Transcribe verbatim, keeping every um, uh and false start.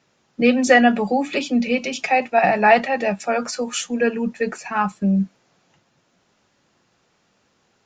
Neben seiner beruflichen Tätigkeit war er Leiter der Volkshochschule Ludwigshafen.